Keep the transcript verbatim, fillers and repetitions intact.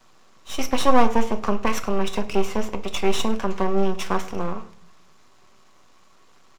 She specializes in complex commercial cases, arbitration, company and trust law.